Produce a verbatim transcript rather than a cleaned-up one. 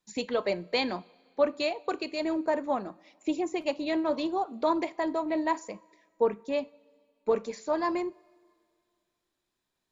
ciclopenteno. ¿Por qué? Porque tiene un carbono. Fíjense que aquí yo no digo dónde está el doble enlace. ¿Por qué? Porque solamente